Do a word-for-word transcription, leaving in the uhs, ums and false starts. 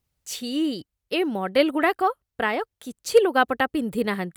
ଛିଃ! ଏ ମଡେଲ୍‌ଗୁଡ଼ାକ ପ୍ରାୟ କିଛି ଲୁଗାପଟା ପିନ୍ଧିନାହାନ୍ତି ।